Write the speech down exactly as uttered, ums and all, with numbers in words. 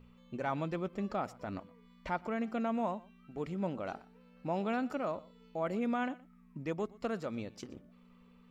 ଗ୍ରାମଦେବତୀଙ୍କ ଆସ୍ଥାନ। ଠାକୁରାଣୀଙ୍କ ନାମ ବୁଢ଼ୀ ମଙ୍ଗଳା। ମଙ୍ଗଳାଙ୍କର ଅଢ଼େଇ ମାଣ ଦେବୋତ୍ତର ଜମି ଅଛି।